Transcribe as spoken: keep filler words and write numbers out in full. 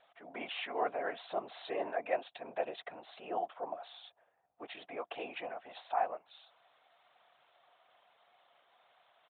to be sure there is some sin against him that is concealed from us, which is the occasion of his silence.